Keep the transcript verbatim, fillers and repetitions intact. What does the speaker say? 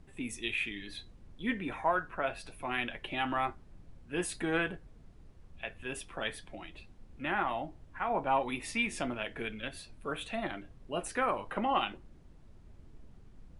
these issues, you'd be hard-pressed to find a camera this good at this price point. Now, how about we see some of that goodness firsthand? Let's go, come on!